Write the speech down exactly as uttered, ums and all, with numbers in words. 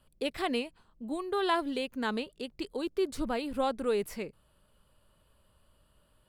এখানে গুন্ডোলাভ লেক নামে একটি ঐতিহ্যবাহী হ্রদ রয়েছে।